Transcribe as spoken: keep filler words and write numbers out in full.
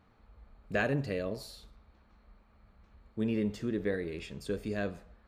That entails we need intuitive variation. So if you have